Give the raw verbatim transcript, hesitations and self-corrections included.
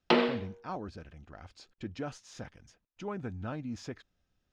spending hours editing drafts to just seconds. Join the ninety-six